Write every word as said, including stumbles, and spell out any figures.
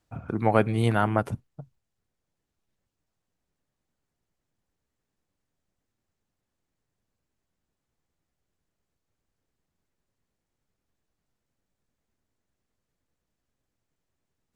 المغنيين عامة.